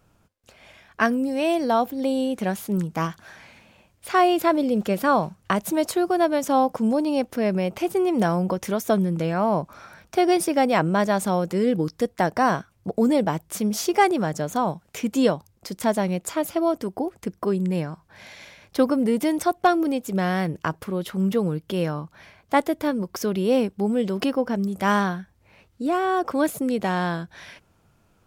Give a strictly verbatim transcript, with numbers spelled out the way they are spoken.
악뮤의 러블리 들었습니다. 사이삼일님께서 아침에 출근하면서 굿모닝 에프엠에 태진님 나온 거 들었었는데요. 퇴근 시간이 안 맞아서 늘 못 듣다가 오늘 마침 시간이 맞아서 드디어 주차장에 차 세워두고 듣고 있네요. 조금 늦은 첫 방문이지만 앞으로 종종 올게요. 따뜻한 목소리에 몸을 녹이고 갑니다. 이야, 고맙습니다.